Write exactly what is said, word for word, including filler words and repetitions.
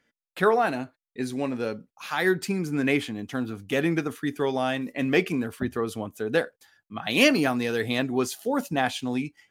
Carolina is one of the higher teams in the nation in terms of getting to the free throw line and making their free throws once they're there. Miami, on the other hand, was fourth nationally